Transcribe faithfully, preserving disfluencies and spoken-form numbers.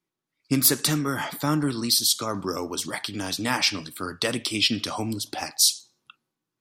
In September, founder Lisa Scarborough was recognized nationally for her dedication to homeless pets.